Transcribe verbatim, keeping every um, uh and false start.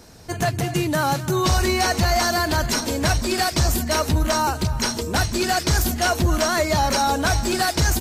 तकदी ना तू ओरिया जा यारा नाचती ना तेरा चस्का पूरा ना तेरा चस्का पूरा यारा ना तेरा